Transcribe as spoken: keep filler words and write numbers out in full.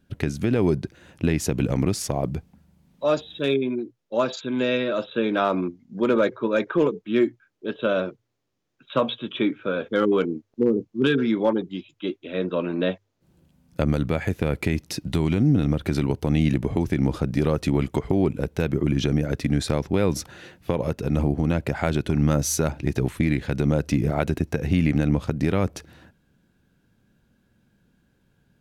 كزفيلود ليس بالأمر الصعب. I've seen ice in there. I've seen um what do they call? They call it bupe. It's a substitute for heroin. Whatever you wanted, you could get your hands on in there. أما الباحثة كيت دولن من المركز الوطني لبحوث المخدرات والكحول التابع لجامعة نيو ساوث ويلز، فرأت أنه هناك حاجة ماسة لتوفير خدمات إعادة التأهيل من المخدرات